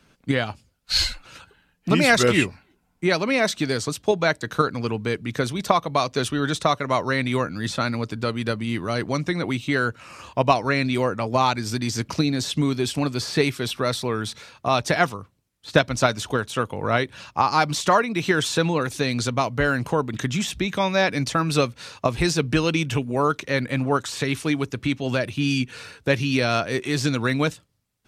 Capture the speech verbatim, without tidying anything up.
Yeah. Let He's me ask special. you. Yeah, let me ask you this. Let's pull back the curtain a little bit because we talk about this. We were just talking about Randy Orton re-signing with the W W E, right? One thing that we hear about Randy Orton a lot is that he's the cleanest, smoothest, one of the safest wrestlers uh, to ever step inside the squared circle, right? Uh, I'm starting to hear similar things about Baron Corbin. Could you speak on that in terms of of his ability to work and, and work safely with the people that he that he uh, is in the ring with?